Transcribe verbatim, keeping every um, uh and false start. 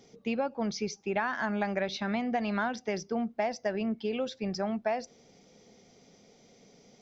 activa consistirà en l'engreixament d'animals des d'un pes de vint quilos fins a un pes